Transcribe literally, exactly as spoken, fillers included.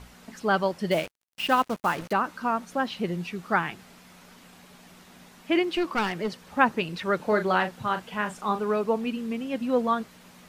next level today. Shopify.com slash Hidden True Crime. Hidden True Crime is prepping to record live podcasts on the road while meeting many of you along